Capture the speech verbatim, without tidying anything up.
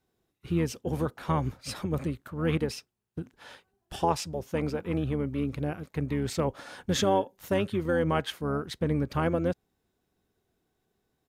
he has overcome some of the greatest possible things that any human being can can do. So, Nishal, thank you very much for spending the time on this.